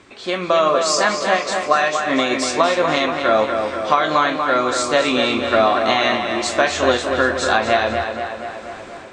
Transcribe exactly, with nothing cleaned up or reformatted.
Kimbo, Semtex, Flash Grenade, Sleight of Hand Pro, Hardline Pro, Steady Aim Pro, and the specialist perks I have